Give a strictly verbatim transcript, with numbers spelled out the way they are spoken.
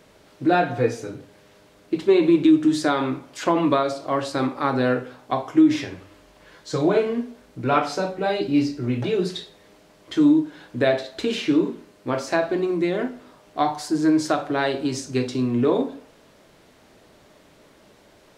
blood vessel. It may be due to some thrombus or some other occlusion. So when blood supply is reduced to that tissue, what's happening there? Oxygen supply is getting low,